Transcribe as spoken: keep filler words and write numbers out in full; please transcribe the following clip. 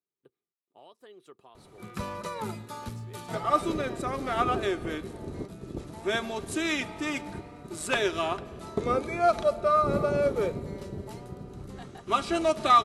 All things are possible. ואז הוא נעצר מעל האבן ומוציא תיק זרע, מניח אותה על האבן. מה שנותר